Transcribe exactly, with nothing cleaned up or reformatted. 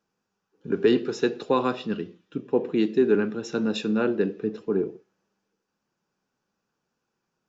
Le pays possède trois raffineries, toutes propriétés de l'Empresa Nacional del Petróleo.